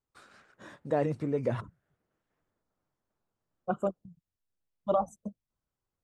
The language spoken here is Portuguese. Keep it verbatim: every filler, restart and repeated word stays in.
Garimpo ilegal. Passando próximo.